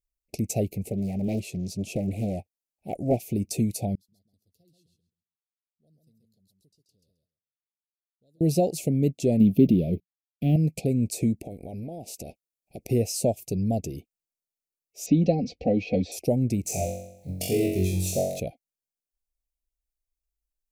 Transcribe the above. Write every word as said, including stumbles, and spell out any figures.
taken from the animations and shown here at roughly two times magnification. The results from Midjourney Video and Kling two point one Master appear soft and muddy. Seedance Pro shows strong detail and clear visual structure.